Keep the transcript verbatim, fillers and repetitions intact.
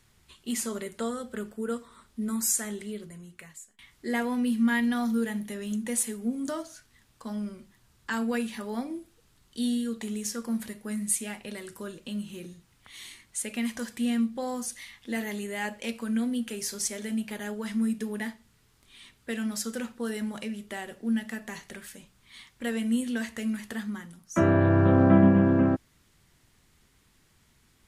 Y sobre todo procuro no salir de mi casa. Lavo mis manos durante veinte segundos con agua y jabón y utilizo con frecuencia el alcohol en gel. Sé que en estos tiempos la realidad económica y social de Nicaragua es muy dura, pero nosotros podemos evitar una catástrofe. Prevenirlo está en nuestras manos.